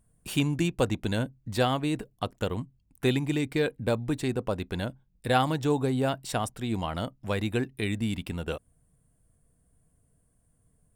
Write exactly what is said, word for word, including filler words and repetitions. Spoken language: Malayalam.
ഹിന്ദി പതിപ്പിന് ജാവേദ് അക്തറും തെലുങ്കിലേക്ക് ഡബ്ബ് ചെയ്ത പതിപ്പിന് രാമജോഗയ്യ ശാസ്ത്രിയുമാണ് വരികൾ എഴുതിയിരിക്കുന്നത്.